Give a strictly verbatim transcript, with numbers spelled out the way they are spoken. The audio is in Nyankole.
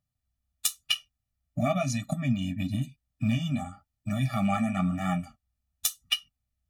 wabaza ikumi n'ibiri na ina noiha mwana na munana.